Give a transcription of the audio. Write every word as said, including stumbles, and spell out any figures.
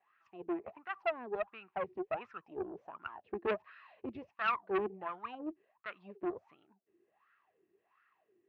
feedback. I think that's why I love being face to face with you all so much, because it just felt good knowing that you felt seen.